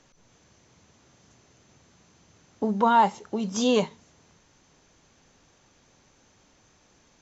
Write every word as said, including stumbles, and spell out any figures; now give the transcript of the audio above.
убавь уйди